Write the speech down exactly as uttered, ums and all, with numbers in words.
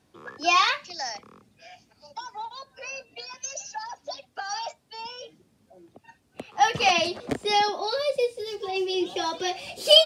Ja? Okay, so all our sisters are playing Baby Shark, but she